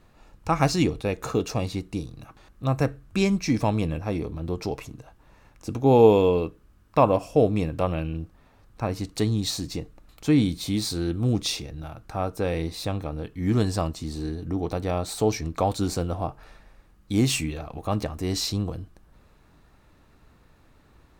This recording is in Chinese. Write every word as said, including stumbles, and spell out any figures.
他还是有在客串一些电影啊。那在编剧方面呢，他也有蛮多作品的，只不过到了后面呢，当然他的一些争议事件，所以其实目前呢、啊，他在香港的舆论上，其实如果大家搜寻高之森的话，也许啊，我刚讲这些新闻，